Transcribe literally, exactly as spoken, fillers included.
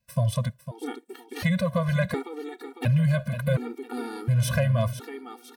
van zat ik, ging het ook wel weer lekker. En nu heb ik uh, weer een schema